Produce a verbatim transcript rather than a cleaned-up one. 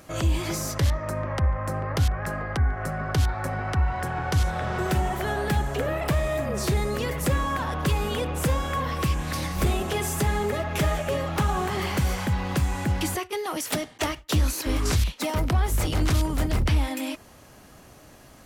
Yes. Always flip that kill switch. Yeah, I wanna see you move in a panic.